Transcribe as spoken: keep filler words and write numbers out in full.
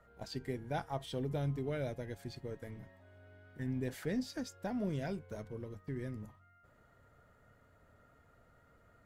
Así que da absolutamente igual el ataque físico que tenga. En defensa está muy alta, por lo que estoy viendo.